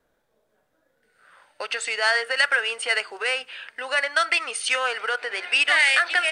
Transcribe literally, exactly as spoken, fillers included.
Ocho ciudades de la provincia de Hubei, lugar en donde inició el brote del virus, han